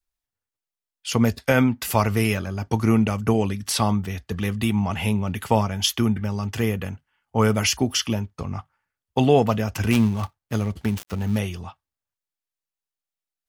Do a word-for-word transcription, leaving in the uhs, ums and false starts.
Som ett ömt farväl eller på grund av dåligt samvete blev dimman hängande kvar en stund mellan träden och över skogsgläntorna och lovade att ringa eller åtminstone mejla.